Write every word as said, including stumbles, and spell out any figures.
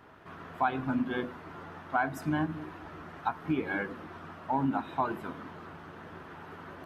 Five hundred tribesmen appeared on the horizon.